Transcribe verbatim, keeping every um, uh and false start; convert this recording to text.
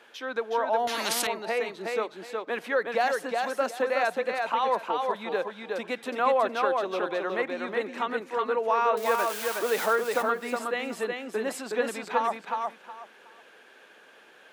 sure that we're sure all on the same page. And so, and so man, if you're a guest that's with us today, I think it's powerful for you to, to get to know our church a little bit. Or maybe you've been coming for a little while and you haven't really heard some of these things, and this is going to be powerful.